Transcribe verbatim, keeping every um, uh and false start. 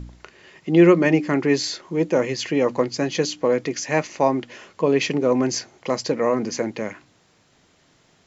In Europe, many countries with a history of consensus politics have formed coalition governments clustered around the centre.